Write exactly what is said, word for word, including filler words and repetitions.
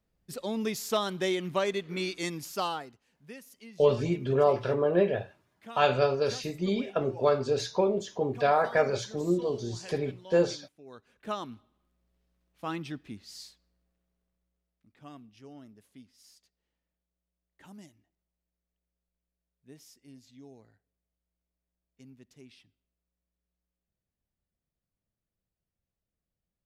O dit d'una altra manera, ha de decidir amb quants escons comptar a cadascun dels districtes. Come, find your peace. Come, join the feast. Come in. This is your invitation.